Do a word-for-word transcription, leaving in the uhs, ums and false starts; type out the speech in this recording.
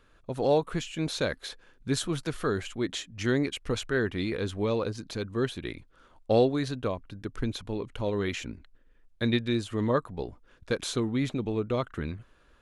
Of all Christian sects, this was the first which, during its prosperity as well as its adversity, always adopted the principle of toleration, and it is remarkable that so reasonable a doctrine